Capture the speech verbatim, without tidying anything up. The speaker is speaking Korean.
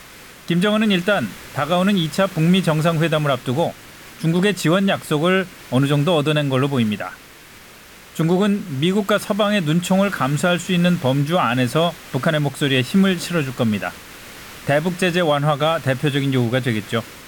김정은은 일단 다가오는 이 차 북미 정상회담을 앞두고 중국의 지원 약속을 어느 정도 얻어낸 걸로 보입니다. 중국은 미국과 서방의 눈총을 감수할 수 있는 범주 안에서 북한의 목소리에 힘을 실어줄 겁니다. 대북 제재 완화가 대표적인 요구가 되겠죠.